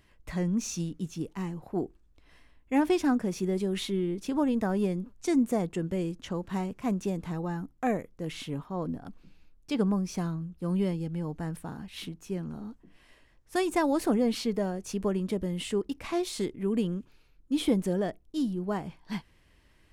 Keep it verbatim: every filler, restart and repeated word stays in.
疼惜以及爱护。然而非常可惜的就是齐柏林导演正在准备筹拍《看见台湾二》的时候呢，这个梦想永远也没有办法实现了。所以在我所认识的齐柏林这本书一开始，如林你选择了意外，